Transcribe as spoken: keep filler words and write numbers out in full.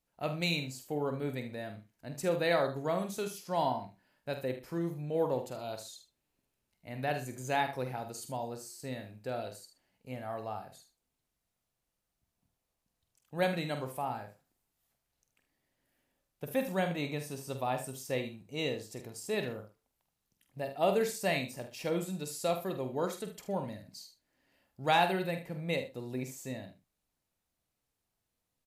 of means for removing them, until they are grown so strong that they prove mortal to us. And that is exactly how the smallest sin does in our lives. Remedy number five. The fifth remedy against this device of Satan is to consider that other saints have chosen to suffer the worst of torments rather than commit the least sin.